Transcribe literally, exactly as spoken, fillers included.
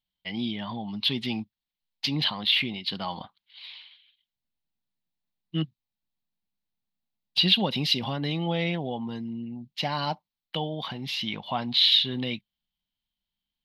便宜，然后我们最近经常去，你知道吗？嗯。其实我挺喜欢的，因为我们家都很喜欢吃那